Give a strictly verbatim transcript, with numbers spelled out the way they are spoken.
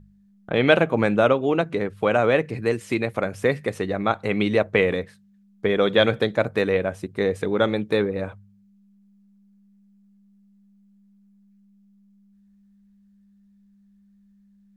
A mí me recomendaron una que fuera a ver, que es del cine francés, que se llama Emilia Pérez, pero ya no está en cartelera, así que seguramente vea.